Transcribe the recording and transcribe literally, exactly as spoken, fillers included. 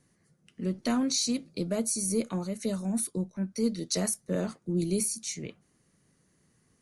Le township est baptisé en référence au comté de Jasper où il est situé.